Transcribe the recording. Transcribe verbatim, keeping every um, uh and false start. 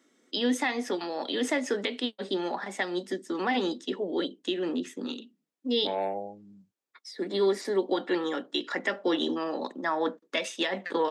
有酸素も、有酸素だけの日も挟みつつ、毎日ほぼ行ってるんですね。で、それをすることによって肩こりも治ったし、あとは